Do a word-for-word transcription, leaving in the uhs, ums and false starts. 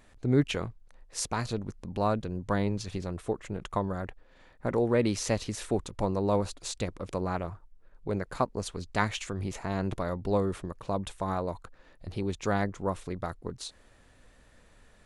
The moocher, spattered with the blood and brains of his unfortunate comrade, had already set his foot upon the lowest step of the ladder, when the cutlass was dashed from his hand by a blow from a clubbed firelock, and he was dragged roughly backwards.